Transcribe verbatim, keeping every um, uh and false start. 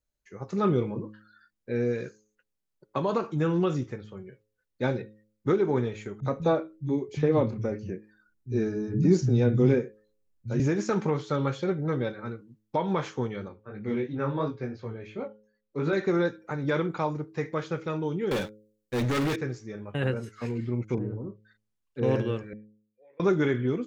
Hatırlamıyorum onu. Ee, ama adam inanılmaz iyi tenis oynuyor. Yani böyle bir oynayışı yok. Hatta bu şey vardır belki. Ee, bilirsin yani böyle ya izlediysen profesyonel maçları bilmiyorum yani. Hani bambaşka oynuyor adam. Hani böyle inanılmaz bir tenis oynayışı var. Özellikle böyle hani yarım kaldırıp tek başına falan da oynuyor ya. E, gölge tenisi diyelim hatta. Evet. Ben şu an uydurmuş oluyorum onu. Doğru ee, doğru. Orada da görebiliyoruz.